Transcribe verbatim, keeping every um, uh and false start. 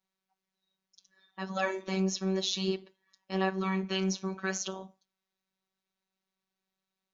I've learned things from the sheep, and I've learned things from Crystal.